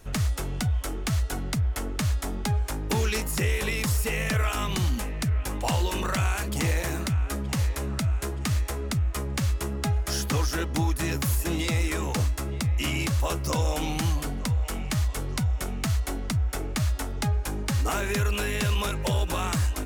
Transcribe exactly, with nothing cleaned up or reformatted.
Улетели в сером полумраке. Что же будет с нею и потом? Наверное, мы оба